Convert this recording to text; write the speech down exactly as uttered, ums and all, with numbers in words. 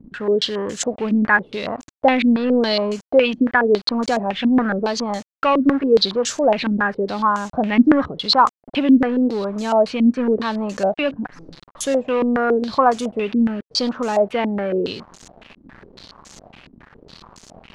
说是出国念大学，但是呢，因为对一些大学经过调查之后呢，发现高中毕业直接出来上大学的话，很难进入好学校，特别是在英国，你要先进入他那个学考，所以说后来就决定先出来在